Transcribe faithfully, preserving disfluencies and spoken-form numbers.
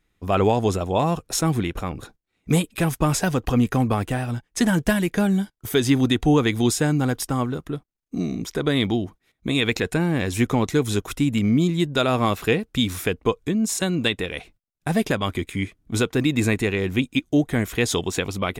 valoir vos avoirs sans vous les prendre. Mais quand vous pensez à votre premier compte bancaire, tu sais, dans le temps à l'école, là, vous faisiez vos dépôts avec vos scènes dans la petite enveloppe. Là. Hum, c'était bien beau. Mais avec le temps, ce vieux compte-là vous a coûté des milliers de dollars en frais, puis vous ne faites pas une scène d'intérêt. Avec la Banque Q, vous obtenez des intérêts élevés et aucun frais sur vos services bancaires.